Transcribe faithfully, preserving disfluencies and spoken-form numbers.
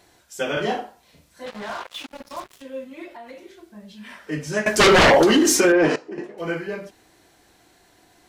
Ça va bien? Très bien, je suis contente, je suis revenue avec le chauffage. Exactement, oui, c'est... on a vu un petit